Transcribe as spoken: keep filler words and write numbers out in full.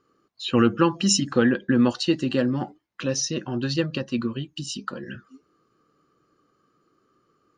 Sur le plan piscicole, le Mortier est également classé en deuxième catégorie piscicole.